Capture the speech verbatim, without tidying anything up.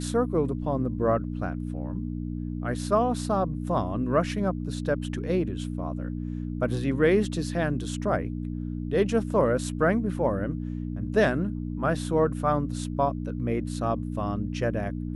circled upon the broad platform, I saw Sab Fan rushing up the steps to aid his father, but as he raised his hand to strike, Dejah Thoris sprang before him, and then my sword found the spot that made Sab Fan Jeddak